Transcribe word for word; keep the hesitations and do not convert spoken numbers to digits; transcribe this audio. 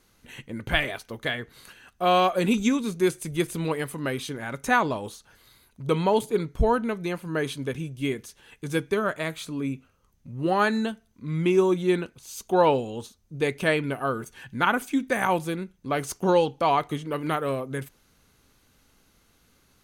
in the past, okay? Uh, and he uses this to get some more information out of Talos. The most important of the information that he gets is that there are actually one million Skrulls that came to Earth. Not a few thousand, like Skrull thought, because you know, not uh that